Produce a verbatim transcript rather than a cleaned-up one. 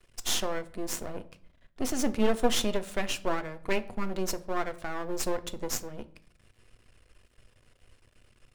shore of Goose Lake. This is a beautiful sheet of fresh water. Great quantities of waterfowl resort to this lake.